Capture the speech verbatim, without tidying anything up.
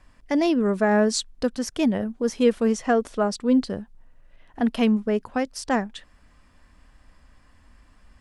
A neighbour of ours, Doctor Skinner, was here for his health last winter, and came away quite stout.